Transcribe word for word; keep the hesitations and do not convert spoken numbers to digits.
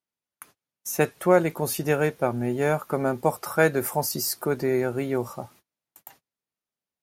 Cette toile est considérée par Meyer comme un portrait de Francisco de Rioja.